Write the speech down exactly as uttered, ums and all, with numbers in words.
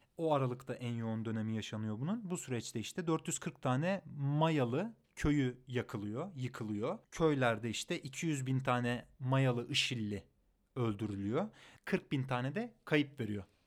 O aralıkta en yoğun dönemi yaşanıyor bunun. Bu süreçte işte dört yüz kırk tane Mayalı köyü yakılıyor, yıkılıyor. Köylerde işte iki yüz bin tane Mayalı IŞİD'li öldürülüyor. kırk bin tane de kayıp veriyor